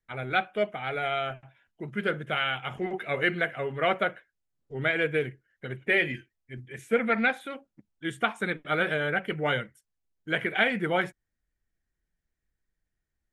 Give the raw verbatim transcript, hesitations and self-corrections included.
على اللابتوب، على الكمبيوتر بتاع اخوك او ابنك او مراتك وما الى ذلك. فبالتالي السيرفر نفسه يستحسن يبقى راكب وايرد، لكن اي ديفايس